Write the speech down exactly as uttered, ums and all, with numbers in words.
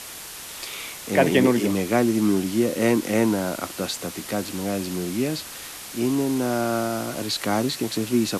Κάτι ε, καινούργιο. Η μεγάλη δημιουργία, ένα από τα συστατικά της μεγάλης δημιουργίας είναι να ρισκάρεις και να ξεφύγεις